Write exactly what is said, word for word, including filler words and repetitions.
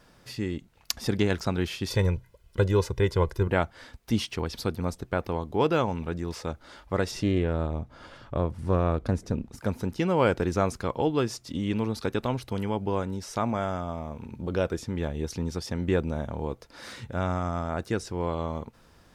Сергей Александрович Есенин родился третьего октября тысяча восемьсот девяносто пятого года. Он родился в России, в Константиново, это Рязанская область. И нужно сказать о том, что у него была не самая богатая семья, если не совсем бедная. Вот. Отец его